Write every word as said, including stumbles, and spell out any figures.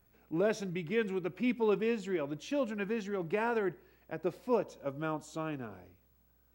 The lesson begins with the people of Israel, the children of Israel gathered at the foot of Mount Sinai.